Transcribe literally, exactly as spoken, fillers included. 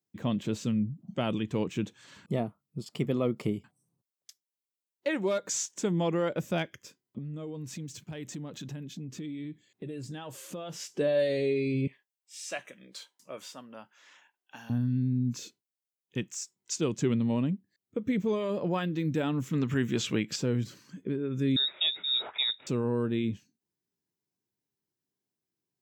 conscious and badly tortured. Yeah, just keep it low key. It works to moderate effect. No one seems to pay too much attention to you. It is now first day second of Sumner, and it's still two in the morning. But people are winding down from the previous week, so the are already